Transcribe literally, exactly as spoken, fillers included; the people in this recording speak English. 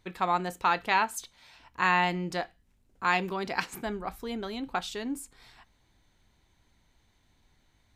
would come on this podcast, and I'm going to ask them roughly a million questions.